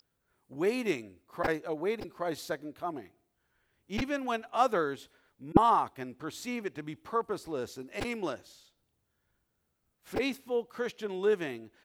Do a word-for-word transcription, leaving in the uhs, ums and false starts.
waiting Christ, awaiting Christ's second coming. Even when others mock and perceive it to be purposeless and aimless, faithful Christian living